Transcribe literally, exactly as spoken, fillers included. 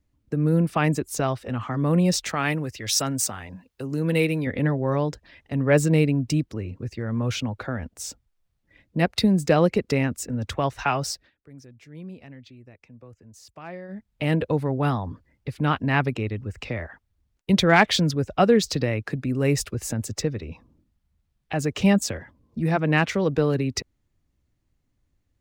The moon finds itself in a harmonious trine with your sun sign, illuminating your inner world and resonating deeply with your emotional currents. Neptune's delicate dance in the twelfth house brings a dreamy energy that can both inspire and overwhelm, if not navigated with care. Interactions with others today could be laced with sensitivity. As a Cancer, you have a natural ability to